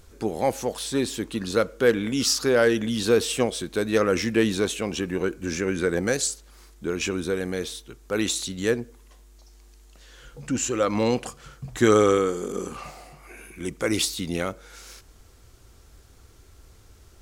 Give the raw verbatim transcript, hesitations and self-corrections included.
pour renforcer ce qu'ils appellent l'israélisation, c'est-à-dire la judaïsation de Jérusalem-Est, de la Jérusalem-Est palestinienne. Tout cela montre que les Palestiniens